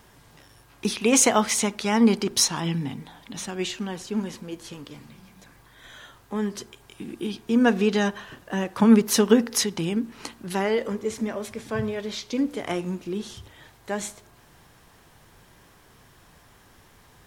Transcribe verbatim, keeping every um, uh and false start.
Ich lese auch sehr gerne die Psalmen. Das habe ich schon als junges Mädchen gerne getan. Und ich, immer wieder äh, kommen wir zurück zu dem, weil, und ist mir aufgefallen, ja, das stimmt ja eigentlich, dass